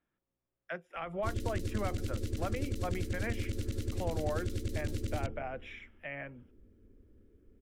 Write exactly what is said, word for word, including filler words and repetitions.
That's, I've watched like two episodes. Let me let me finish Clone Wars and Bad Batch and